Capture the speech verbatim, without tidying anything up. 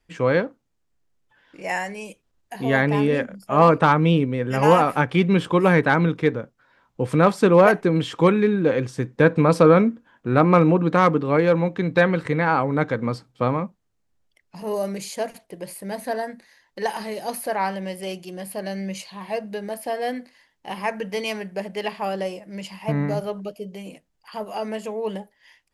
شوية. يعني هو يعني تعميم اه بصراحة. تعميم اللي انا هو عارفة. اكيد مش كله هيتعامل كده. وفي نفس لا. الوقت مش كل ال- الستات مثلا لما المود بتاعها بيتغير ممكن تعمل خناقة او نكد مثلا، فاهمة؟ هو مش شرط، بس مثلا لا هيأثر على مزاجي. مثلا مش هحب مثلا احب الدنيا متبهدلة حواليا، مش هحب امم. اظبط الدنيا، هبقى مشغولة.